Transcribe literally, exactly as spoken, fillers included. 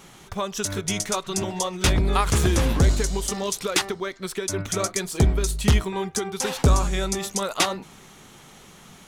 Punches, Kreditkarte, Nummern, Längen achtzig. Breaktape muss zum Ausgleich der Wackness Geld in Plugins investieren und könnte sich daher nicht mal an